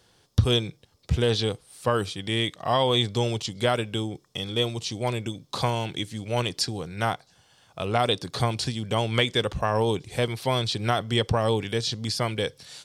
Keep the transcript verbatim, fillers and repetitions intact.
putting pleasure first, you dig? Always doing what you got to do and letting what you want to do come if you want it to or not. Allow that to come to you. Don't make that a priority. Having fun should not be a priority. That should be something that